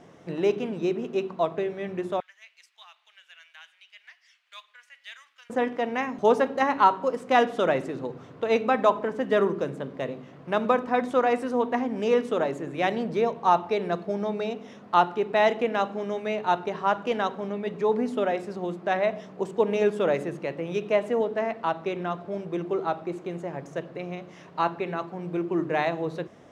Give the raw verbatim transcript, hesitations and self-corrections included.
लेकिन ये भी एक ऑटो इम्यून डिसऑर्डर है, इसको आपको नजरअंदाज नहीं करना है, डॉक्टर से जरूर कंसल्ट करना है। हो सकता है आपको स्कैल्प सोराइसिस हो तो एक बार डॉक्टर से जरूर कंसल्ट करें। नंबर थर्ड सोराइसिस होता है नेल सोराइसिस, यानी जो आपके नाखूनों में, आपके पैर के नाखूनों में, आपके हाथ के नाखूनों में जो भी सोराइसिस होता है उसको नेल सोराइसिस कहते हैं। ये कैसे होता है? आपके नाखून बिल्कुल आपके स्किन से हट सकते हैं, आपके नाखून बिल्कुल ड्राई हो सकते हैं,